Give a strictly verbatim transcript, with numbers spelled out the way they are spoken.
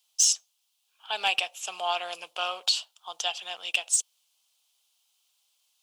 I might get some water in the boat. I'll definitely get some.